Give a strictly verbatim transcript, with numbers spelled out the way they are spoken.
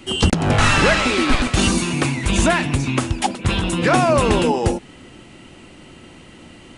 Ready, set, go!